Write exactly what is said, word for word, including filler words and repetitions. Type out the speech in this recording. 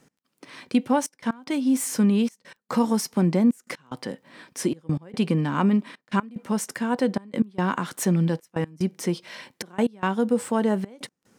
Die Postkarte hieß zunächst Korrespondenzkarte. Zu ihrem heutigen Namen kam die Postkarte dann im Jahr achtzehnhundertzweiundsiebzig, drei Jahre bevor der Weltmarkt